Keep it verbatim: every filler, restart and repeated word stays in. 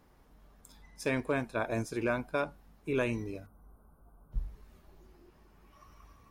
Se encuentra en Sri Lanka y la India.